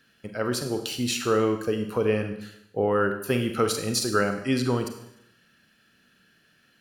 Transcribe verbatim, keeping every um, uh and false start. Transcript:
And every single keystroke that you put in or thing you post to Instagram is going to